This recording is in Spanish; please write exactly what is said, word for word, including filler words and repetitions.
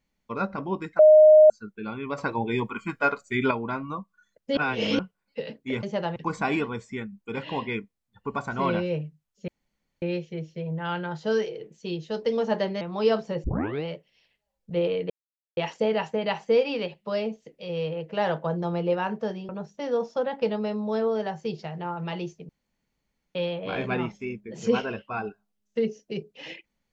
¿Acordás? Tampoco te está hacértelo. A mí me pasa como que digo, prefiero estar, seguir laburando. Sí. Ay, ¿no? Y Ella también. después ahí recién, pero es como que después pasan horas. Sí, sí, sí, sí, sí. No, no, yo de- sí, yo tengo esa tendencia muy obsesiva de, de- de hacer, hacer, hacer y después, eh, claro, cuando me levanto digo, no sé, dos horas que no me muevo de la silla. No, es malísimo. Ma- Es Eh, no, malísimo, te, te mata la sí, espalda. sí, sí.